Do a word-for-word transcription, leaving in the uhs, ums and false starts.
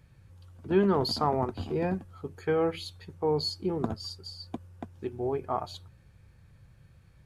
“Do you know someone here who cures people's illnesses?” the boy asked.